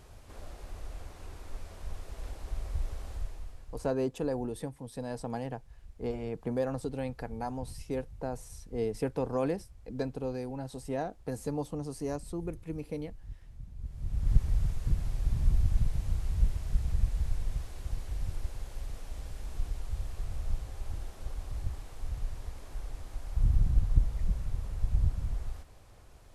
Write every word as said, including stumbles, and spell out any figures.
O sea, de hecho la evolución funciona de esa manera. Eh, primero nosotros encarnamos ciertas, eh, ciertos roles dentro de una sociedad. Pensemos una sociedad súper primigenia.